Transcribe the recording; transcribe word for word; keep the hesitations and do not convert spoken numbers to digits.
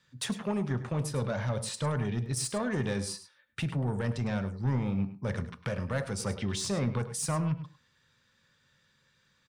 To one of your points, though, about how it started, it, it started as people were renting out a room, like a bed and breakfast, like you were saying, but some